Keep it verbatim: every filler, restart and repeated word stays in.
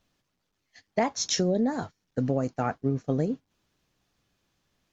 That's true enough, the boy thought ruefully.